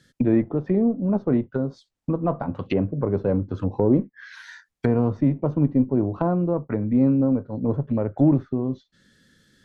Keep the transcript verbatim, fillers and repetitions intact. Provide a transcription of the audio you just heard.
Dedico así unas horitas, no, no tanto tiempo, porque eso obviamente es un hobby, pero sí paso mi tiempo dibujando, aprendiendo, me, to- me gusta tomar cursos.